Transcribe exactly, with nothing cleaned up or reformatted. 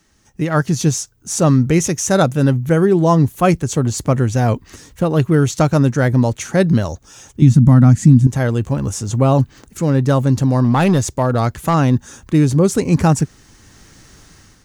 The arc is just some basic setup, then a very long fight that sort of sputters out. Felt like we were stuck on the Dragon Ball treadmill. The use of Bardock seems entirely pointless as well. If you want to delve into more minus Bardock, fine, but he was mostly inconsequential.